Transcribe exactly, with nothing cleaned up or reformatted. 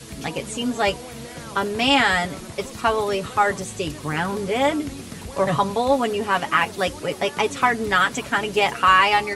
Like, it seems like a man, it's probably hard to stay grounded or humble when you have act like like it's hard not to kind of get high on your